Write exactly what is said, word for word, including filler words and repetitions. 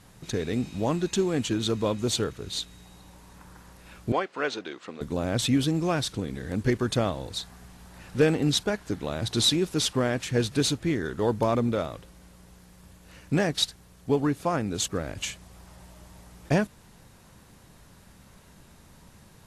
rotating one to two inches above the surface. Wipe residue from the glass using glass cleaner and paper towels. Then inspect the glass to see if the scratch has disappeared or bottomed out. Next, we'll refine the scratch. After